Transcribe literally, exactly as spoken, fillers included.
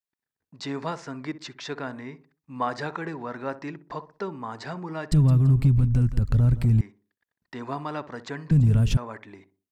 जेव्हा संगीत शिक्षकाने माझ्याकडे वर्गातील फक्त माझ्या मुलाच्या वागणुकीबद्दल तक्रार केली, तेव्हा मला प्रचंड निराशा वाटली.